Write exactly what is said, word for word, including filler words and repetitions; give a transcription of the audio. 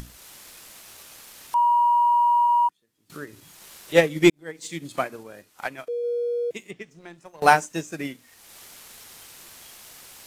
Three. Yeah, you'd be great students, by the way. I know. It's mental elasticity.